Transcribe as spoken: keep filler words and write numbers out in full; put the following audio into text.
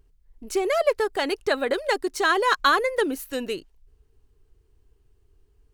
జనాలతో కనెక్ట్ అవ్వడం నాకు చాలా ఆనందం ఇస్తుంది.